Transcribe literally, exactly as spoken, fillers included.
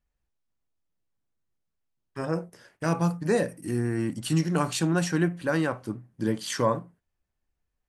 Aha. Ya bak bir de e, ikinci günün akşamına şöyle bir plan yaptım direkt şu an.